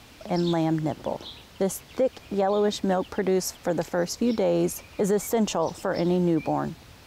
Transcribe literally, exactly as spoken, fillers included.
and lamb nipple. This thick yellowish milk produced for the first few days is essential for any newborn.